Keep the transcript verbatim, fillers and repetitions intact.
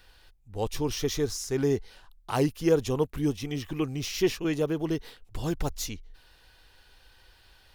বছর শেষের সেলে আইকিয়ার জনপ্রিয় জিনিসগুলো নিঃশেষ হয়ে যাবে বলে ভয় পাচ্ছি।